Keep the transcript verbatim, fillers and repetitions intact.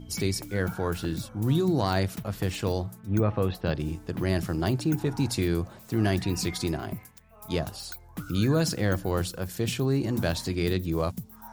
States Air Force's real-life official U F O study that ran from nineteen fifty-two through nineteen sixty-nine. Yes, the U S Air Force officially investigated U F Os.